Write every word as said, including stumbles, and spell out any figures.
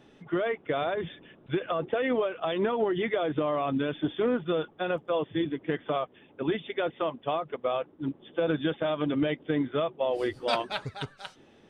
Great, guys. I'll tell you what, I know where you guys are on this. As soon as the N F L season kicks off, at least you got something to talk about instead of just having to make things up all week long.